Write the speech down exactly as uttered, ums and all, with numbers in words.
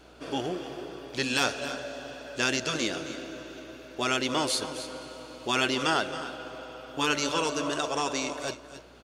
حبه لله لا لدنيا ولا لمنصب ولا لمال ولا لغرض من أغراض